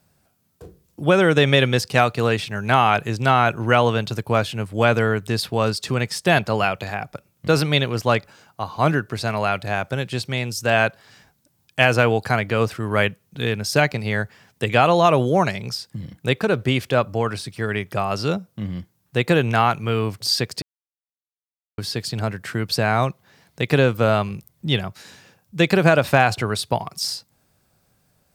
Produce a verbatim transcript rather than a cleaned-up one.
whether they made a miscalculation or not is not relevant to the question of whether this was to an extent allowed to happen. Doesn't mean it was like one hundred percent allowed to happen. It just means that, as I will kind of go through right in a second here, they got a lot of warnings. Mm-hmm. They could have beefed up border security at Gaza. Mm-hmm. They could have not moved sixteen hundred troops out. They could have, um, you know, they could have had a faster response.